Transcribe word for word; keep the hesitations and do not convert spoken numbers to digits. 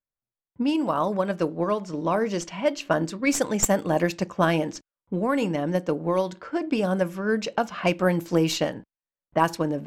Meanwhile, one of the world's largest hedge funds recently sent letters to clients, warning them that the world could be on the verge of hyperinflation. That's when the